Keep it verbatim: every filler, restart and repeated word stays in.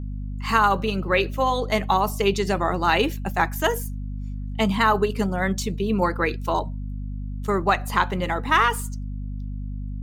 how being grateful in all stages of our life affects us and how we can learn to be more grateful for what's happened in our past